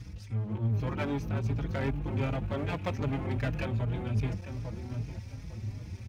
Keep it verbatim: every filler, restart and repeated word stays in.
seluruh unsur dan instansi terkait pun diharapkan dapat lebih meningkatkan koordinasi dan koordinasi